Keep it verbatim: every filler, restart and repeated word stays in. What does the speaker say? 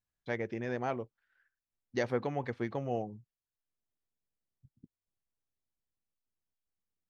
O sea, ¿qué tiene de malo? Ya fue como que fui como,